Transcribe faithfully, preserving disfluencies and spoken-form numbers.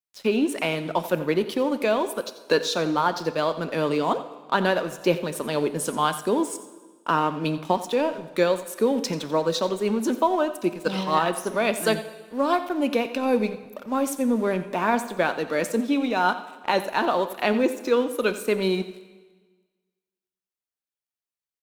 tease and often ridicule the girls that, that show larger development early on. I know that was definitely something I witnessed at my schools. Um, I mean, posture, girls at school tend to roll their shoulders inwards and forwards because it yeah, hides the breast. So right from the get-go, we, most women were embarrassed about their breasts, and here we are as adults, and we're still sort of semi